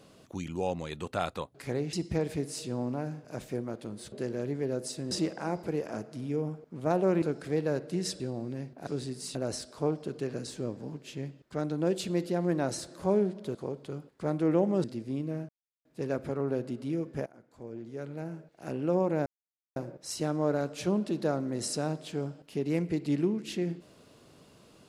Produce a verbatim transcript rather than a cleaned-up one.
cui l'uomo è dotato, si perfeziona, affermato della rivelazione, si apre a Dio, valorizza quella disponione all'ascolto della sua voce. Quando noi ci mettiamo in ascolto, quando l'uomo divina della parola di Dio per accoglierla, allora siamo raggiunti da un messaggio che riempie di luce